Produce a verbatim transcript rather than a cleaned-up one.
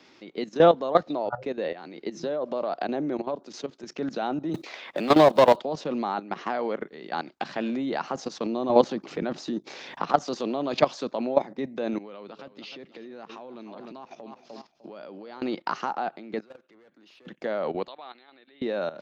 ازاي اقدر اقنعه بكده؟ يعني ازاي اقدر انمي مهارة السوفت سكيلز عندي، ان انا اقدر اتواصل مع المحاور، يعني اخليه احسس ان انا واثق في نفسي، احسس ان انا شخص طموح جدا، ولو دخلت الشركة دي هحاول ان اقنعهم و- ويعني احقق انجازات كبيرة للشركة. وطبعا يعني ليا